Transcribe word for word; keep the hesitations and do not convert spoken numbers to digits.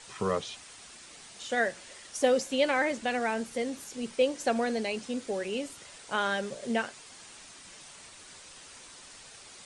for us? Sure. So C N R has been around since, we think, somewhere in the nineteen forties. Um, not